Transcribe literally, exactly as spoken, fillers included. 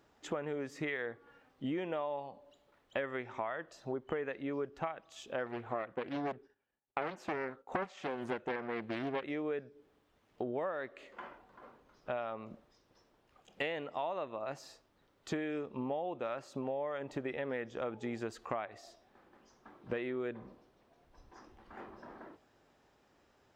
Each one who is here, you know every heart. We pray that you would touch every heart, that you would answer questions that there may be, that you would work um, in all of us to mold us more into the image of Jesus Christ. That you would